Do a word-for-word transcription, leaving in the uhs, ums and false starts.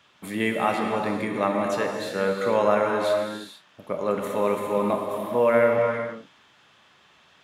view as it would in Google Analytics. So crawl errors, I've got a load of four oh four, not four error